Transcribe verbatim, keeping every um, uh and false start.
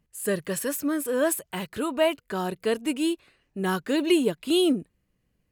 سرکسس منٛز ٲس ایکروبیٹ کارکردگی ناقابل یقین۔